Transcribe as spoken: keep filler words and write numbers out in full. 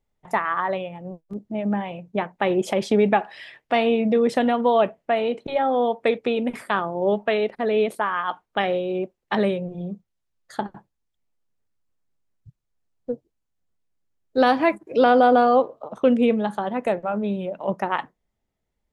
จ๋าอะไรอย่างนั้นไม่ไม่อยากไปใช้ชีวิตแบบไปดูชนบทไปเที่ยวไปปีนเขาไปทะเลสาบไปอะไรอย่างนี้ค่ะแล้วถ้าแล้วแล้วแล้วคุณพิมพ์ล่ะคะถ้าเกิดว่ามีโอกาส